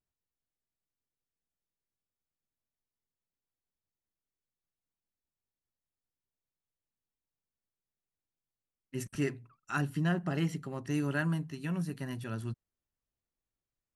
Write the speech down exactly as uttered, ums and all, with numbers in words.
Es que al final parece, como te digo, realmente yo no sé qué han hecho las últimas.